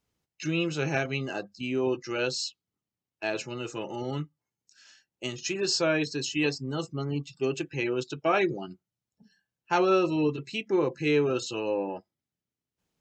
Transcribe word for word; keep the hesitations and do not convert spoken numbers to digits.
dreams of having a Dior dress as one of her own, and she decides that she has enough money to go to Paris to buy one. However, the people of Paris are